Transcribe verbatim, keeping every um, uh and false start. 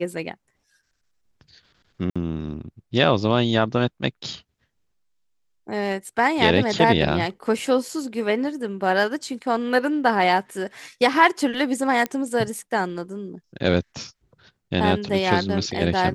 gezegen. Hmm. Ya o zaman yardım etmek Evet, ben yardım gerekir ederdim ya. yani koşulsuz güvenirdim bu arada çünkü onların da hayatı ya her türlü bizim hayatımız da riskte anladın mı? Evet. Yani her Ben de türlü yardım çözülmesi gereken. ederdim.